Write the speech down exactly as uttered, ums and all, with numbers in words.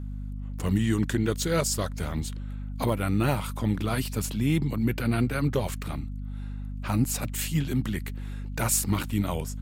»Familie und Kinder zuerst«, sagte Hans, »aber danach kommt gleich das Leben und Miteinander im Dorf dran.« Hans hat viel im Blick, das macht ihn aus.